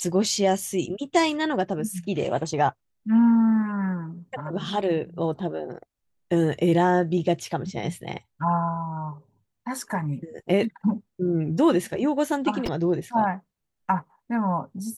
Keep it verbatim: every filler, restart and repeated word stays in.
過ごしやすいみたいなのが多分好きで、私が。うん。多分春を多分、うん、選びがちかもしれないですね。ああ、確かに。え、うん、どうですか？陽子さん的にはどうですか？はい。あ、でも、実